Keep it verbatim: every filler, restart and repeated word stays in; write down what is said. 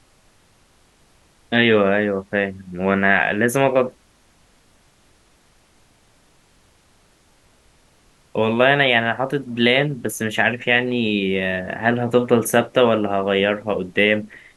ايوه ايوه فاهم، وانا لازم اقعد. والله انا يعني حاطط بلان، بس مش عارف يعني آه، هل هتفضل ثابته ولا هغيرها قدام.